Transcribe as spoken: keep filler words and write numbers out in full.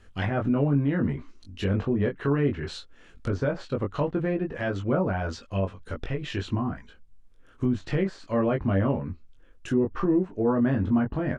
I have no one near me, gentle yet courageous, possessed of a cultivated as well as of capacious mind, whose tastes are like my own, to approve or amend my plans.